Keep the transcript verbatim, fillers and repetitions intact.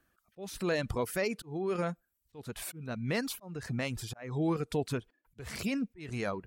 Apostelen en profeten horen tot het fundament van de gemeente. Zij horen tot de beginperiode.